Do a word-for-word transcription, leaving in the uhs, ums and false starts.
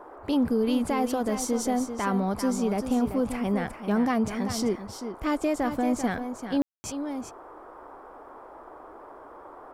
并鼓励在座的师生打磨自己的天赋才能，勇敢尝试。他接着分享，因为